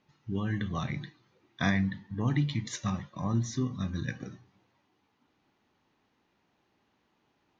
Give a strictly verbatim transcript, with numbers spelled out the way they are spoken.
worldwide, and body kits are also available.